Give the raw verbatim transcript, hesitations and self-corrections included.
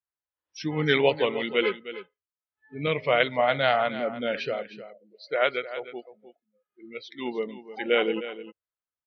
شؤون الوطن والبلد، لنرفع المعاناة عن أبناء شعبنا واستعادة حقوقهم المسلوبة من خلال